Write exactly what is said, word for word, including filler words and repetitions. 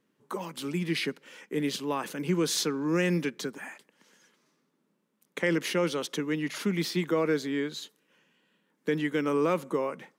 God's leadership in his life, and he was surrendered to that. Caleb shows us to when you truly see God as he is, then you're going to love God